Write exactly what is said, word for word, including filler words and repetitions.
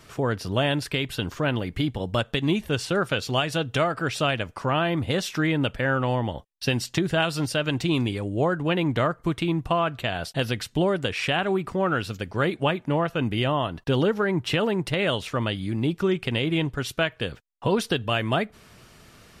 for its landscapes and friendly people, but beneath the surface lies a darker side of crime, history, and the paranormal. Since two thousand seventeen, the award-winning Dark Poutine podcast has explored the shadowy corners of the Great White North and beyond, delivering chilling tales from a uniquely Canadian perspective. Hosted by Mike